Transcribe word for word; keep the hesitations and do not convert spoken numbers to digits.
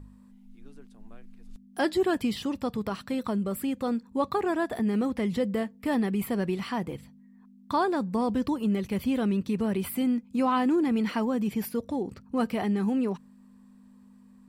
أجرت الشرطة تحقيقا بسيطا وقررت أن موت الجدة كان بسبب الحادث. قال الضابط إن الكثير من كبار السن يعانون من حوادث السقوط وكأنهم يح...